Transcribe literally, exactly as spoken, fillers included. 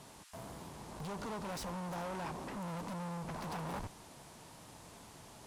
Yo creo que la segunda ola no va a tener un impacto tan grande.